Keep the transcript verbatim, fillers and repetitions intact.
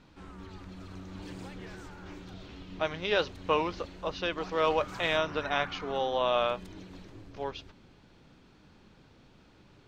I mean, he has both a saber throw and an actual uh, force.